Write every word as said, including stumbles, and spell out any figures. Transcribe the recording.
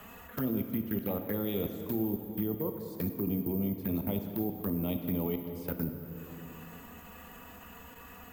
Currently features our area school yearbooks, including Bloomington High School from nineteen oh eight to seventeen.